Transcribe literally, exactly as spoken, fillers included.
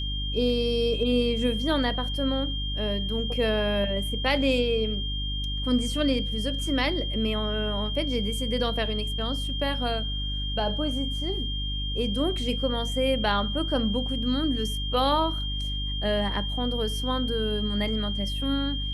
et et je vis en appartement, heu, donc heu, c'est pas les conditions les plus optimales, mais en, heu, en fait, j'ai décidé d'en faire une expérience super, heu, bah, positive et donc j'ai commencé, bah, un peu comme beaucoup de monde, le sport, heu, à prendre soin de mon alimentation.